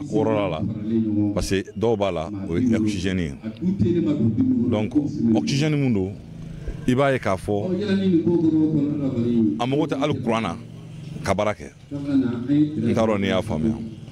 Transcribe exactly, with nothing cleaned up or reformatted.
kɔrɔla la parce que dɔw b'a la o ye oxygène ye donc oxygène mun don i b'a ye k'a fɔ a mago tɛ hali kuran na ka baara kɛ n t'a dɔn n'i y'a faamuya